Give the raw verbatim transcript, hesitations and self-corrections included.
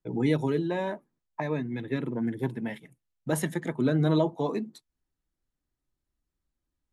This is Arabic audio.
وهي غوريلا حيوان من غير من غير دماغ يعني. بس الفكره كلها ان انا لو قائد